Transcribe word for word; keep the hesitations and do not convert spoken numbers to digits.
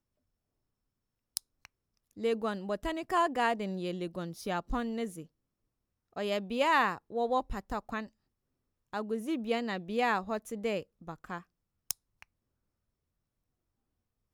Legon Botanical Garden yɛ Legon Suapɔn ne dze. Ɔyɛ bea a wɔwɔ patakwan, agodzibea na bea a hɔ tse dɛ baka.